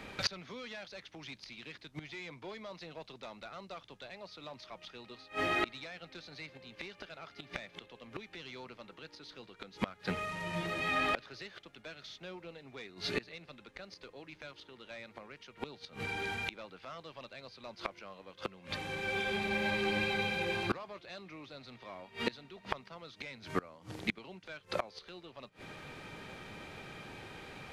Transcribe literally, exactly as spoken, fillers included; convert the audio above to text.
Met zijn voorjaarsexpositie richt het museum Boijmans in Rotterdam de aandacht op de Engelse landschapsschilders die de jaren tussen zeventien veertig en achttien vijftig tot een bloeiperiode van de Britse schilderkunst maakten. Het gezicht op de berg Snowdon in Wales is een van de bekendste olieverfschilderijen van Richard Wilson, die wel de vader van het Engelse landschapsgenre wordt genoemd. Robert Andrews en zijn vrouw is een doek van Thomas Gainsborough, die beroemd werd als schilder van het